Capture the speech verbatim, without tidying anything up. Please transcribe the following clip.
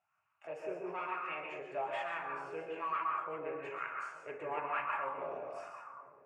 This included the introduction of circular quarter tracks adorned by cobalt.